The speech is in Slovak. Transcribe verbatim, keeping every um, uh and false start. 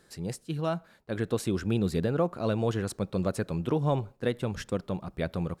si nestihla, takže to si už mínus jeden rok, ale môžeš aspoň v tom dvadsiatom druhom, treťom, štvrtom a piatom roku